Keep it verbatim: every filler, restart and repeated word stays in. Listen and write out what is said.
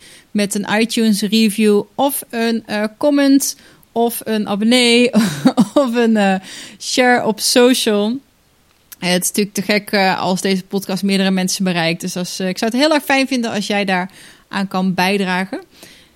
met een iTunes review of een uh, comment of een abonnee of een uh, share op social. Uh, het is natuurlijk te gek uh, als deze podcast meerdere mensen bereikt. Dus als, uh, ik zou het heel erg fijn vinden als jij daar aan kan bijdragen.